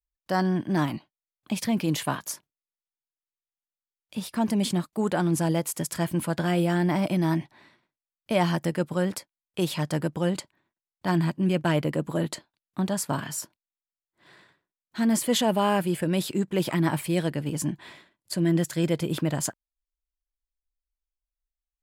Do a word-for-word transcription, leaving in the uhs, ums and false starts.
Dann nein. Ich trinke ihn schwarz. Ich konnte mich noch gut an unser letztes Treffen vor drei Jahren erinnern. Er hatte gebrüllt, ich hatte gebrüllt, dann hatten wir beide gebrüllt. Und das war es. Hannes Fischer war, wie für mich üblich, eine Affäre gewesen. Zumindest redete ich mir das